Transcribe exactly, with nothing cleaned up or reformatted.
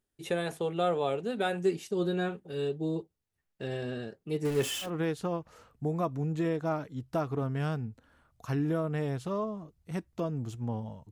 içeren sorular vardı. Ben de işte o dönem e, bu e, ne denir? 해서 뭔가 문제가 있다 그러면 관련해서 했던 무슨 뭐